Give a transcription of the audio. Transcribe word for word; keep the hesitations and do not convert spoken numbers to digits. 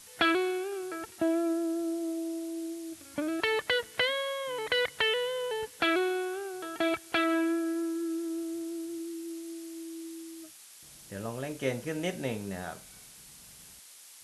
เดี๋ยวลองเร่งเกณฑ์ขึ้นนิดหนึ่งนะครับ